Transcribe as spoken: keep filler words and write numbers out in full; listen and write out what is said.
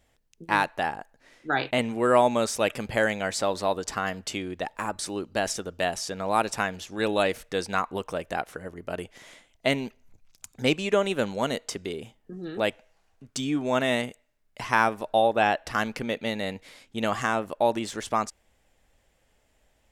at that. Right. And we're almost like comparing ourselves all the time to the absolute best of the best. And a lot of times real life does not look like that for everybody. And maybe you don't even want it to be. Mm-hmm. Like, do you want to have all that time commitment and, you know, have all these responsibilities